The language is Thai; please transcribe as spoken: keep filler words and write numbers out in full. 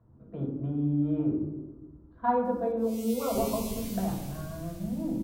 ปิดดีใครจะไปรู้ว่าเขาคิดแบบนั้น